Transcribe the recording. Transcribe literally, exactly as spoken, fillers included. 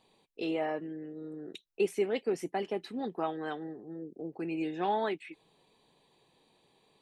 Et hem et c'est vrai que c'est pas le cas de tout le monde, quoi. On a on on on connaît des gens et puis